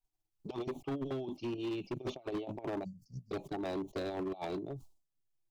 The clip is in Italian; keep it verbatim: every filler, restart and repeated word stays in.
dove tu ti, ti puoi fare gli abbonamenti direttamente online